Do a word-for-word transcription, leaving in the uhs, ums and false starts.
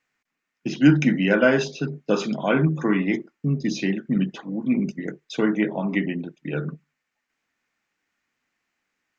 Es wird gewährleistet, dass in allen Projekten dieselben Methoden und Werkzeuge angewendet werden.